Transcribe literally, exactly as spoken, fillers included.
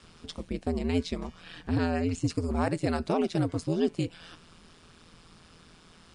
pitanje nećemo istinski odgovarati na to, ali će nam poslužiti